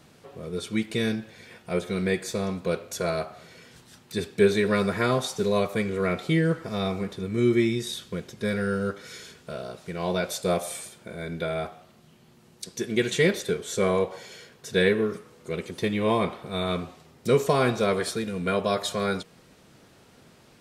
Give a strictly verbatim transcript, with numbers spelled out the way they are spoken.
uh, this weekend. I was going to make some, but uh, just busy around the house. Did a lot of things around here. Uh, went to the movies, went to dinner, uh, you know, all that stuff, and uh, didn't get a chance to. So today we're going to continue on. Um, no fines, obviously, no mailbox fines.